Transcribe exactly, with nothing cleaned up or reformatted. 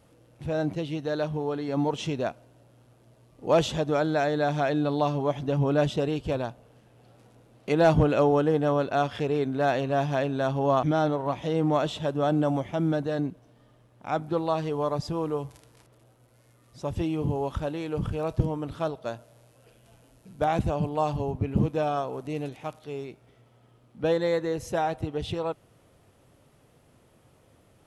فلن تجد له وليا مرشدا، وأشهد أن لا إله إلا الله وحده لا شريك له، إله الأولين والآخرين، لا إله إلا هو الرحمن الرحيم. وأشهد أن محمدًا عبد الله ورسوله، صفيه وخليله، خيرته من خلقه، بعثه الله بالهدى ودين الحق بين يدي الساعة بشيرا